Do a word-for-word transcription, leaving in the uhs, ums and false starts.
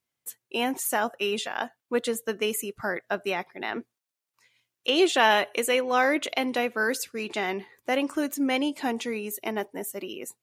and South Asia, which is the Desi part of the acronym. Asia is a large and diverse region that includes many countries and ethnicities.